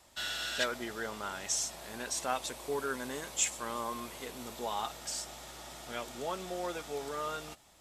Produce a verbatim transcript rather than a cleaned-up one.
That would be real nice. And it stops a quarter of an inch from hitting the blocks. We got one more that will run